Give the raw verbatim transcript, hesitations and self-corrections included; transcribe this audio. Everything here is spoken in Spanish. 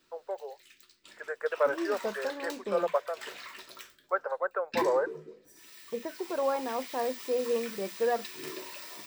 Un poco. ¿Qué te, qué te pareció? Sí, porque he escuchado bastante. Cuéntame, cuéntame un poco, a ver. Está súper buena, vos sabés que es de entretenerte.